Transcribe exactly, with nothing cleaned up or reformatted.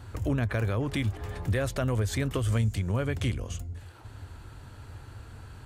una carga útil de hasta novecientos veintinueve kilos.